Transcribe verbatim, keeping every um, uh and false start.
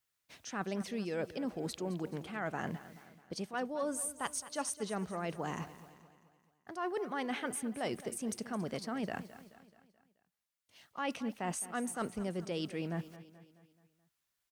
travelling through Europe in a horse-drawn wooden caravan. But if I was, that's just the jumper I'd wear. And I wouldn't mind the handsome bloke that seems to come with it either. I confess I'm something of a daydreamer.